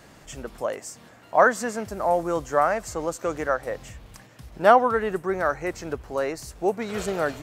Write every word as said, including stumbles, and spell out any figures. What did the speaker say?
into place. Ours isn't an all-wheel drive, so let's go get our hitch. Now we're ready to bring our hitch into place. We'll be using our